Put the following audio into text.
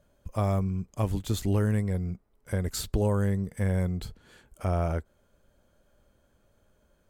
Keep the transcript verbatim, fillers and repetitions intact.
um, of just learning and, and exploring and uh,